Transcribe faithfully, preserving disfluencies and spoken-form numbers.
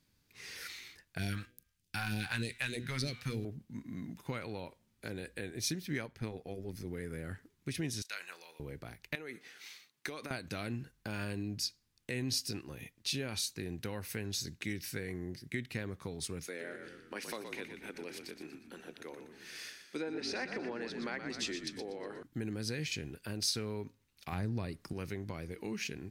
Um, uh, and it and it goes uphill quite a lot, and it, and it seems to be uphill all of the way there, which means it's downhill all the way back. Anyway, got that done, and instantly, just the endorphins, the good things, the good chemicals were there. My funk had, had lifted and, and had gone. But then the second one is magnitude or minimization, and so I like living by the ocean